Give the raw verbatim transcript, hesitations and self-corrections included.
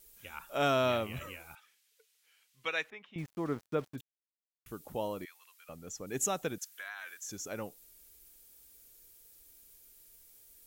Yeah. Um, yeah, yeah, yeah. But I think he sort of substitutes for quality a little bit on this one. It's not that it's bad. It's just I don't.